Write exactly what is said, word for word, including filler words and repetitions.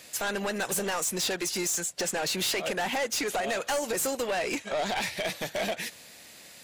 fan, and when that was announced in the Showbiz News just now, she was shaking her head. She was like, no, Elvis all the way.